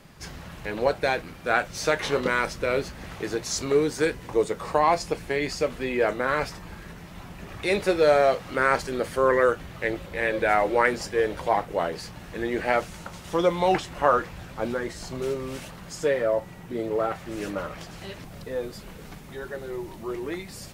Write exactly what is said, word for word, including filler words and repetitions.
And what that, that section of mast does is it smooths it, goes across the face of the uh, mast, into the mast in the furler, and, and uh, winds it in clockwise. And then you have, for the most part, a nice smooth sail being left in your mast. Is you're going to release